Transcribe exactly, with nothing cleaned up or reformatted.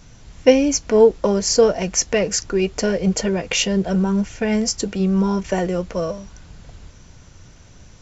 Facebook also expects greater interaction among friends to be more valuable